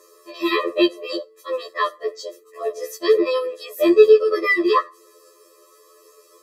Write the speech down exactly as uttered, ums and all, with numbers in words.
हैंडपिक्ड भी अमिताभ बच्चन और जिस फिल्म ने उनकी जिंदगी को बदल दिया